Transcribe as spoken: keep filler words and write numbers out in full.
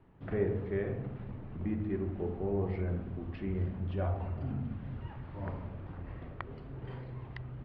Petke biti rukopoložen u čin đakon.